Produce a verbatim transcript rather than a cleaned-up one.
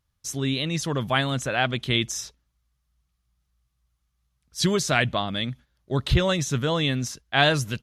any sort of violence that advocates suicide bombing or killing civilians as the